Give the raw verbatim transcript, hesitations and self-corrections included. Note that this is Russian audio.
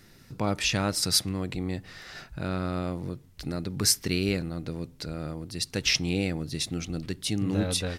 пообщаться с многими, вот надо быстрее, надо вот, вот здесь точнее, вот здесь нужно дотянуть, да, да.